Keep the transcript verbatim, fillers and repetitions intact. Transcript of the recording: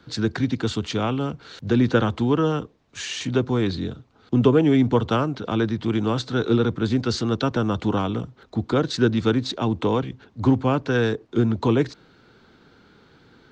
de critică socială, de literatură și de poezie. Un domeniu important al editurii noastre îl reprezintă sănătatea naturală, cu cărți de diferiți autori grupate în colecții.